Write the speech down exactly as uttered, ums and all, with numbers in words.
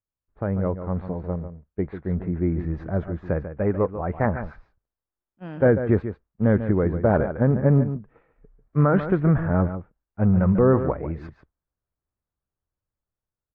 playing old consoles on big screen T Vs is, as we've said, they look like ass. Mm. There's just no two ways about it. And, and most of them have a number of ways